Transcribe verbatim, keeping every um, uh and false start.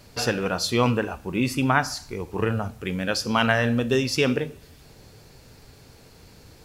La celebración de las Purísimas, que ocurre en las primeras semanas del mes de diciembre,